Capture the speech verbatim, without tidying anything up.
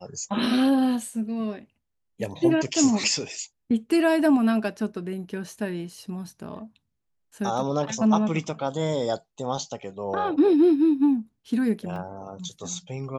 なんですけど。いああ、すごい。や、もう行ってる本当基礎の基間も、礎です。行ってる間もなんかちょっと勉強したりしました？それああ、とも会もうなんかそ話の中で。のアプリとかでやってましたけあ、うんど、うんうんうん。ひろゆきいやもやってー、ちょっとましたよね。スペイン語